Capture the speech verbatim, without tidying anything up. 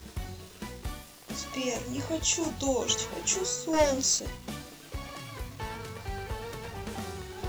Сбер, не хочу дождь, хочу солнце.